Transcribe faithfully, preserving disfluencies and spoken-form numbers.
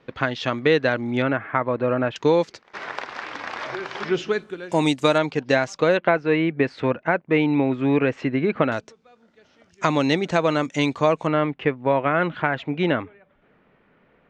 پنجشنبه در میان هوادارانش گفت امیدوارم که دستگاه قضایی به سرعت به این موضوع رسیدگی کند. اما نمیتوانم انکار کنم که واقعا خشمگینم.